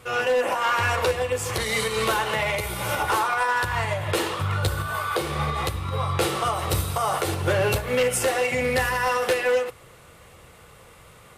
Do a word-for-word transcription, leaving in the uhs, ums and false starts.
Running high when you're screaming my name. Alright. Uh, uh, but let me tell you now, there are